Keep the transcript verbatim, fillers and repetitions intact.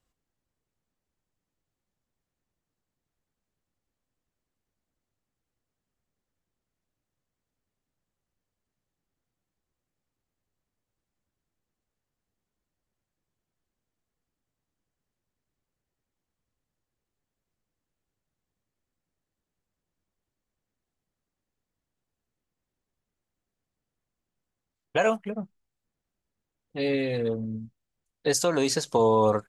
Claro, claro. Eh, ¿Esto lo dices por